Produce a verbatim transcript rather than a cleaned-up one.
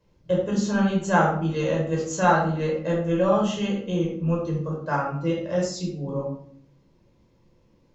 È personalizzabile, è versatile, è veloce e, molto importante, è sicuro.